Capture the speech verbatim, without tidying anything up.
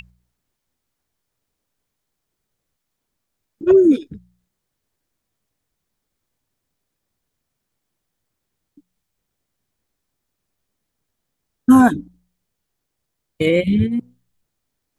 うん。はい。ええ、